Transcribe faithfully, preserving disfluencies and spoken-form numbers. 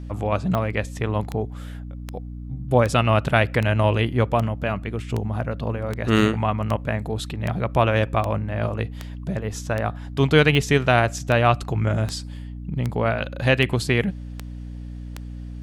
vuosina oikeasti silloin, kun voi sanoa, että Räikkönen oli jopa nopeampi kuin Schumacher, oli oikeasti mm. maailman nopein kuski, niin aika paljon epäonnea oli pelissä. Ja tuntui jotenkin siltä, että sitä jatkui myös niin kuin heti kun siirryttiin